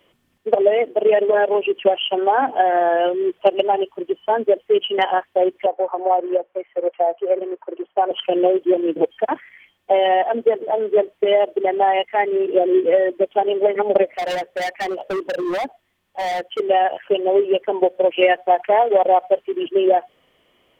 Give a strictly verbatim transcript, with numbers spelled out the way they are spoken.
بله بریاروا روزی چوارشنبه پارلمانی کوردستان جلسه‌ای نهایی که با همواریت سروتاتی علمی کوردستان شکننده دیمی بوده. ام جل ام جلسه بلما یکانی یعنی دچاریم وی هم رکارات یکانی خوی بریه که خنوی یکم با پروژه ساکا و راپرتی دیجنیه